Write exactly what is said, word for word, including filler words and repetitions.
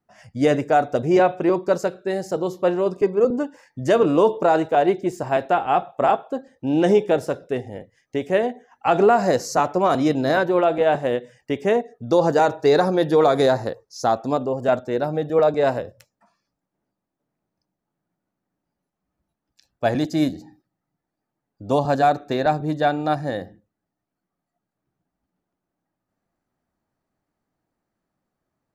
यह अधिकार तभी आप प्रयोग कर सकते हैं सदोष परिरोध के विरुद्ध जब लोक प्राधिकारी की सहायता आप प्राप्त नहीं कर सकते हैं। ठीक है, अगला है सातवां, ये नया जोड़ा गया है। ठीक है, दो हज़ार तेरह में जोड़ा गया है, सातवां दो हज़ार तेरह में जोड़ा गया है। पहली चीज दो हज़ार तेरह भी जानना है।